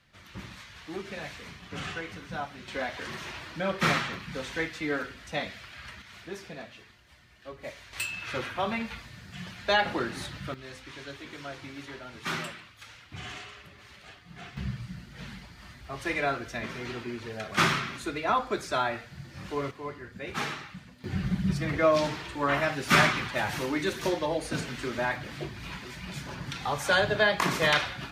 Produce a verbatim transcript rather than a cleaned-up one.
Blue connection goes straight to the top of the extractor. Middle connection goes straight to your tank. This connection. Okay. So coming backwards from this, because I think it might be easier to understand. I'll take it out of the tank. Maybe it'll be easier that way. So the output side, quote unquote, your vapor, is going to go to where I have this vacuum tap, where we just pulled the whole system to a vacuum. Outside of the vacuum tap,